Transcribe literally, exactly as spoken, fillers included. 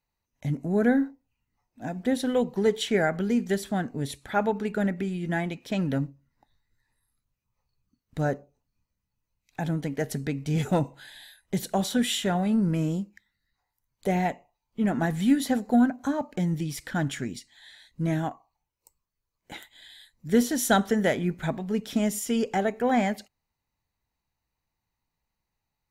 in order. Uh, there's a little glitch here. I believe this one was probably going to be United Kingdom, but I don't think that's a big deal. It's also showing me that, you know, my views have gone up in these countries. Now, this is something that you probably can't see at a glance.